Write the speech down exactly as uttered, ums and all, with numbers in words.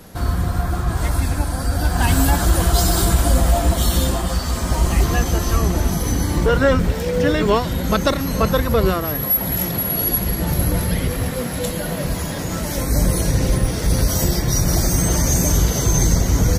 इधर से चले वो पत्थर पत्थर के पास जा रहा है।